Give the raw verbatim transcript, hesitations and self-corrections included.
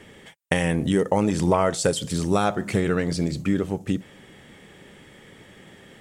and you're on these large sets with these elaborate caterings and these beautiful people.